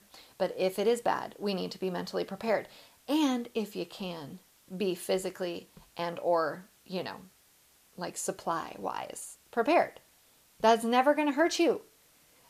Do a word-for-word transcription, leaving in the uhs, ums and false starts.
But if it is bad, we need to be mentally prepared. And if you can, be physically and or, you know, like supply wise prepared. That's never going to hurt you.